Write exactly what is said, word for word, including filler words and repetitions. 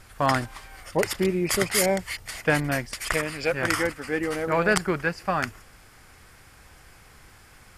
Fine. What speed are you supposed to have? ten megs. ten? Is that yeah. pretty good for video and everything? Oh, that's good. That's fine.